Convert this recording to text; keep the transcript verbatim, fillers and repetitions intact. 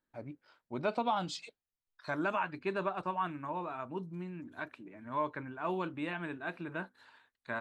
دي. وده طبعا شيء خلاه بعد كده بقى طبعا ان هو بقى مدمن الاكل. يعني هو كان الاول بيعمل الاكل ده